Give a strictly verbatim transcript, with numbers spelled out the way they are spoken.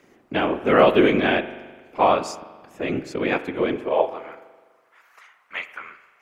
Now, they're all doing that pause thing, so we have to go into all of them and make them